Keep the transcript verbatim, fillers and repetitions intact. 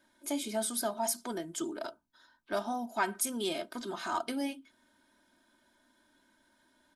在学校宿舍的话是不能煮的，然后环境也不怎么好，因为